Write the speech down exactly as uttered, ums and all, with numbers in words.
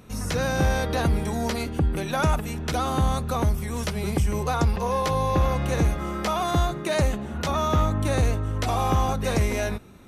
Said them do me, your love it don't confuse me. With you I'm okay, okay, okay, all day and